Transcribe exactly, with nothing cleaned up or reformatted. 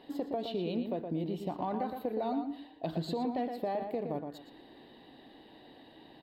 'n pasiënt wat mediese aandag verlang, 'n gesondheidswerker wat